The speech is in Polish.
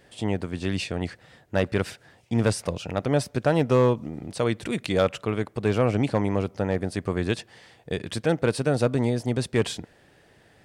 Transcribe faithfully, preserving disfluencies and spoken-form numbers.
nie dowiedzieli się o nich najpierw inwestorzy. Natomiast pytanie do całej trójki, aczkolwiek podejrzewam, że Michał mi może tutaj najwięcej powiedzieć, czy ten precedens aby nie jest niebezpieczny?